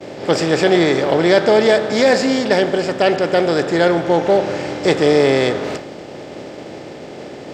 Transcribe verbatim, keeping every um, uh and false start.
Conciliación obligatoria, y allí las empresas están tratando de estirar un poco este,